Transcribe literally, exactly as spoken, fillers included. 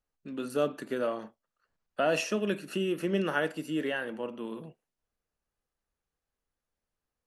بالظبط كده اه. فالشغل في في منه حاجات كتير يعني برضو.